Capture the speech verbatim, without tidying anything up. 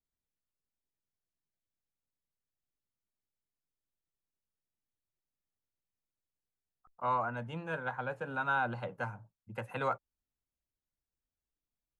اه، انا دي من الرحلات اللي انا لحقتها، دي كانت حلوه.